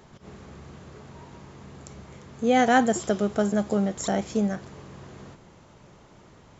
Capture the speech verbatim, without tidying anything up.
я рада с тобой познакомиться афина